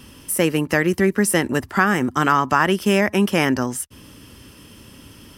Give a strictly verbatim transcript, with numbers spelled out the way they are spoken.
saving thirty-three percent with Prime on all body care and candles.